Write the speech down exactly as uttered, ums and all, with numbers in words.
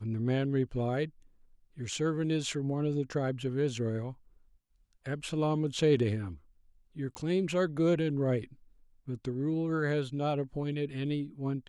And the man replied, "Your servant is from one of the tribes of Israel," Absalom would say to him, "Your claims are good and right, but the ruler has not appointed any one